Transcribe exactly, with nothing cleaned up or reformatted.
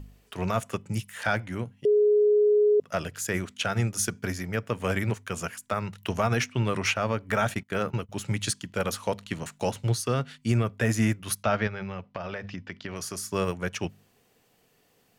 астронавтът Ник Хагю и Алексей Овчанин да се приземят аварийно в Казахстан. Това нещо нарушава графика на космическите разходки в космоса и на тези доставяне на палети, такива с вече от